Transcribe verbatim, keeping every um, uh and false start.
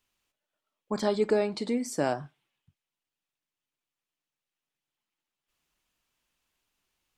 What are you going to do, sir?